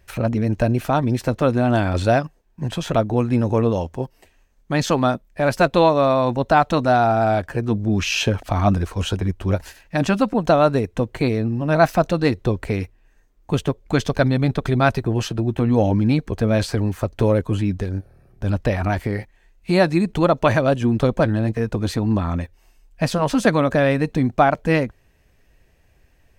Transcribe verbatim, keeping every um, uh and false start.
fra di vent'anni fa, amministratore della NASA, non so se era Goldin o quello dopo, ma insomma era stato uh, votato da, credo, Bush, padre forse addirittura, e a un certo punto aveva detto che non era affatto detto che questo, questo cambiamento climatico fosse dovuto agli uomini, poteva essere un fattore così de, della Terra, che, e addirittura poi aveva aggiunto che poi non è neanche detto che sia un male. Adesso non so se quello che avevi detto in parte